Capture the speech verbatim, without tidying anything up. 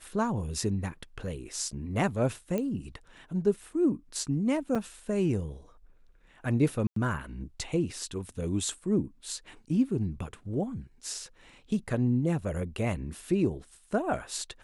Flowers in that place never fade, and the fruits never fail. And if a man taste of those fruits, even but once, he can never again feel thirst